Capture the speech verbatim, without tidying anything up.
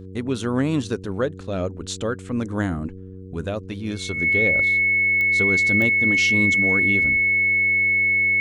It was arranged that the red cloud would start from the ground without the use of the gas, so as to make the machines more even.